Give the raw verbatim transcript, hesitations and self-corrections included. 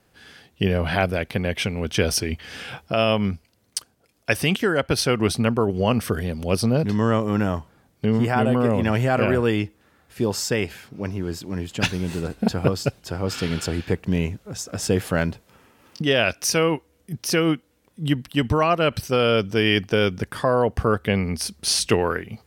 you know, have that connection with Jesse. Um, I think your episode was number one for him, wasn't it? Numero uno. Num- he had numero, a, you know, he had yeah. to really feel safe when he was when he was jumping into the to host to hosting, and so he picked me, a, a safe friend. Yeah. So so you you brought up the the the the Carl Perkins story.